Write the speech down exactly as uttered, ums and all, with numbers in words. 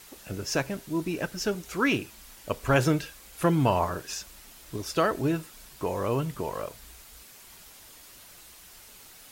And the second will be Episode three, A Present from Mars. We'll start with Goro and Goro.